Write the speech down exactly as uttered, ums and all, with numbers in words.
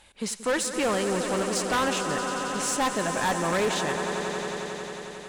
His first feeling was one of astonishment, his second of admiration.